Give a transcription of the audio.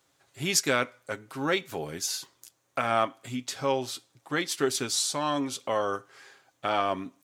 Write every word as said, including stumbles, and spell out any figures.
he's got a great voice. Um, he tells great stories. His songs are um,